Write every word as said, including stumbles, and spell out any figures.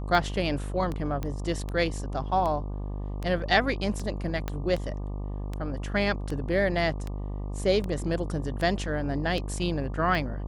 Grache informed him of his disgrace at the hall and of every incident connected with it, from the tramp to the baronet, save Miss Middleton's adventure and the night scene in the drawing-room.